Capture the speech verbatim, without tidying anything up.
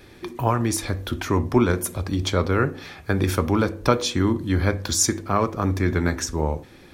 Armies had to throw bullets at each other, and if a bullet touched you, you had to sit out until the next war.